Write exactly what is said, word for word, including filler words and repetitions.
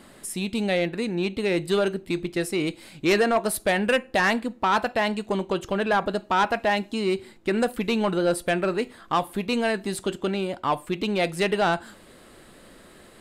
seating అయ్యేది నీట్గా edge వరకు తీపిచ్చేసి ఏదైనా ఒక స్పెండర్ ట్యాంక్ పాత ట్యాంక్ కొనుక్కొచ్చుకోండి, లేకపోతే పాత ట్యాంక్కి కింద ఫిట్టింగ్ ఉంటుంది కదా స్పెండర్ది, ఆ ఫిట్టింగ్ అనేది తీసుకొచ్చుకొని ఆ ఫిట్టింగ్ ఎగ్జాక్ట్గా